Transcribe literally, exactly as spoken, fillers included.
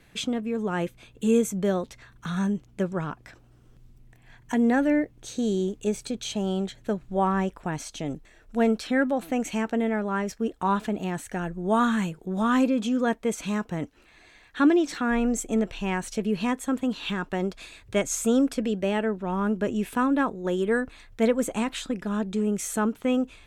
of your life is built on the rock. Another key is to change the why question. When terrible things happen in our lives, we often ask God, why? Why did you let this happen? How many times in the past have you had something happen that seemed to be bad or wrong, but you found out later that it was actually God doing something